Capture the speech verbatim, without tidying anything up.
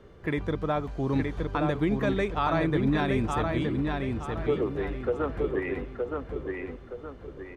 கிடைத்திருப்பதாக கூறும் அந்த விண்கல்லை ஆராய்ந்த விஞ்ஞானியின் விஞ்ஞானியின் செவ்வி